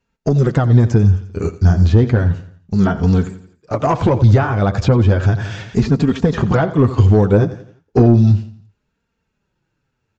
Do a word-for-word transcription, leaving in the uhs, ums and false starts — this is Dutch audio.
Onder de kabinetten, uh, nou zeker onder, nou, onder de, de afgelopen jaren, laat ik het zo zeggen, is het natuurlijk steeds gebruikelijker geworden om